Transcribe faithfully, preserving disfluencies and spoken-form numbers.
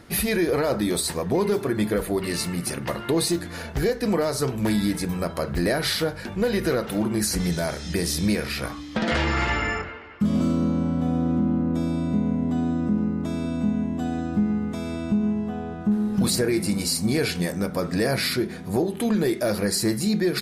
Эфіры радыё «Свабода», пры мікрафоне Зміцер Бартосік. Гэтым разам мы едзем на Падляшша на літаратурны семінар «Бязмежжа». У сярэдзіне снежня на Падляшшы ва ўтульнай аграсядзібе